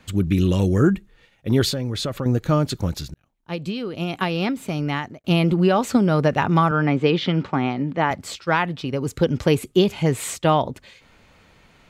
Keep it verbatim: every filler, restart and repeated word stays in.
would be lowered. And you're saying we're suffering the consequences now. I do. And I am saying that. And we also know that that modernization plan, that strategy that was put in place, it has stalled.